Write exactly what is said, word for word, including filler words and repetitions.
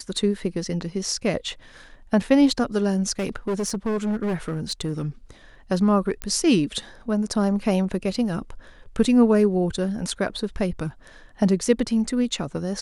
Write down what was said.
the two figures into his sketch, and finished up the landscape with a subordinate reference to them, as Margaret perceived when the time came for getting up, putting away water and scraps of paper, and exhibiting to each other their